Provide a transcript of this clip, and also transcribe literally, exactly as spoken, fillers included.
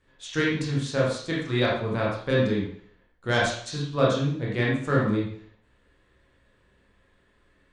straightened himself stiffly up without bending, grasped his bludgeon again firmly,